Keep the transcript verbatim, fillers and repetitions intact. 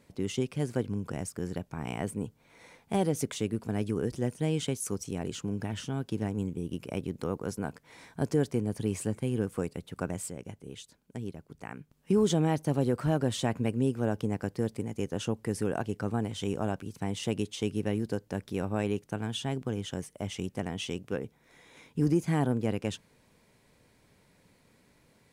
lehetőséghez vagy munkaeszközre pályázni. Erre szükségük van egy jó ötletre és egy szociális munkásra, akivel mindvégig együtt dolgoznak. A történet részleteiről folytatjuk a beszélgetést a hírek után. Józsa Márta vagyok, hallgassák meg még valakinek a történetét a sok közül, akik a Van Esély Alapítvány segítségével jutottak ki a hajléktalanságból és az esélytelenségből. Judit három gyerekes